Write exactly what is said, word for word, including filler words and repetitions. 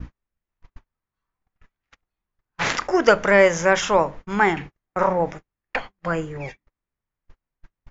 Откуда произошел мем робот долбоеб?